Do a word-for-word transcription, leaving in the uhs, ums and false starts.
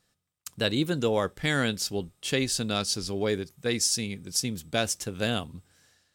that even though our parents will chasten us as a way that they see that seems best to them,